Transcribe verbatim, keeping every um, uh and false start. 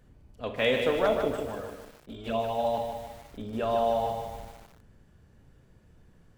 Okay, it's a rebel form. Y'all, y'all.